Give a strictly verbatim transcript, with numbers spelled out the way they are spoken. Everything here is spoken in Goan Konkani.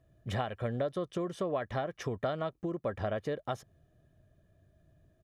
झारखंडाचो चडसो वाठार छोटा नागपूर पठाराचेर आसा.